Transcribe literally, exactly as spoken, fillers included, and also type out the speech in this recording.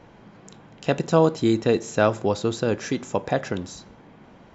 Capitol Theatre itself was also a treat for patrons